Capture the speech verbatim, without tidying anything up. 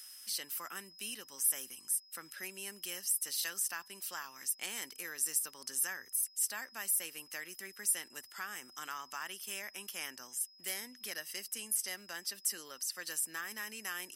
For unbeatable savings, from premium gifts to show-stopping flowers and irresistible desserts. Start by saving thirty-three percent with Prime on all body care and candles. Then get a fifteen stem bunch of tulips for just nine ninety-nine